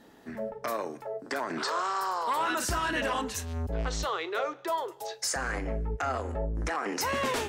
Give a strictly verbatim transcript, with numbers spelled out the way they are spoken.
Oh, don't. Oh, I'm a cynodont. A cynodont. Sign. Oh, don't.